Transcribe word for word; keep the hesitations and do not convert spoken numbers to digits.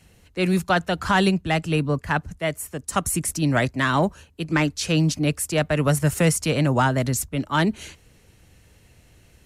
Then we've got the Carling Black Label Cup. That's the top sixteen right now. It might change next year, but it was the first year in a while that it's been on.